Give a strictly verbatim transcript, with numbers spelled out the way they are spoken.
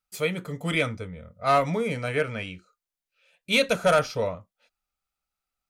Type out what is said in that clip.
своими конкурентами, а мы, наверное, их. И это хорошо.